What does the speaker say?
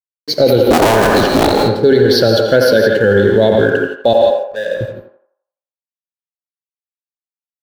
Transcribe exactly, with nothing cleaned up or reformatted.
others with honor as well, including her son's press secretary, Robert Ball.